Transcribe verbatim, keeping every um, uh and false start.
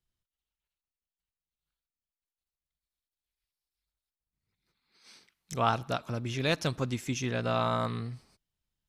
Guarda, con la bicicletta è un po' difficile da,